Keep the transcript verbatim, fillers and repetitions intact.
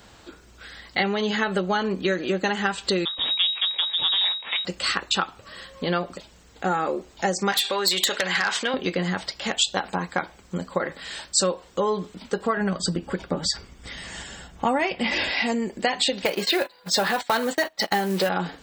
And when you have the one, you're you're going to have to to catch up. You know, uh, as much bow as you took in a half note, you're going to have to catch that back up in the quarter. So all the quarter notes will be quick bows. All right, and that should get you through it. So have fun with it, and uh,